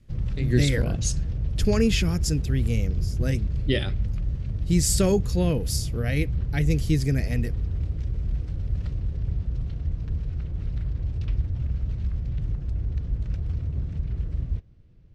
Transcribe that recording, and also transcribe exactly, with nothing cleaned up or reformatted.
Fingers there. crossed. twenty shots in three games. Like, yeah. He's so close, right? I think he's going to end it.